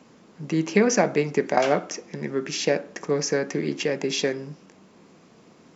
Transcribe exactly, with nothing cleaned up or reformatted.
Details are being developed and will be shared closer to each edition.